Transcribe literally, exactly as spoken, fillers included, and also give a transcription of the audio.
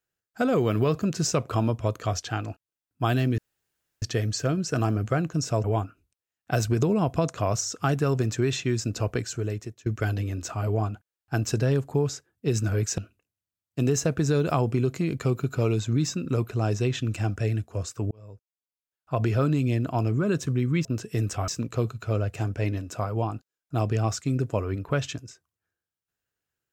Hello and welcome to Subcomma podcast channel. My name is James Soames and I'm a brand consultant in Taiwan. As with all our podcasts, I delve into issues and topics related to branding in Taiwan, and today, of course, is no exception. In this episode, I will be looking at Coca-Cola's recent localization campaign across the world. I'll be honing in on a relatively recent, recent Coca-Cola campaign in Taiwan, and I'll be asking the following questions.